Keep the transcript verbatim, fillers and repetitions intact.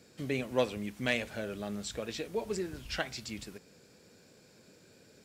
Being at Rotherham, you may have heard of London Scottish. What was it that attracted you to the...